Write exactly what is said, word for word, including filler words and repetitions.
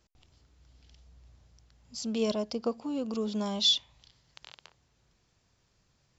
сбер а ты какую игру знаешь